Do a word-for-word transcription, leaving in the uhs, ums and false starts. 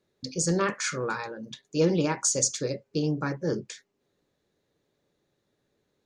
is a natural island, the only access to it being by boat.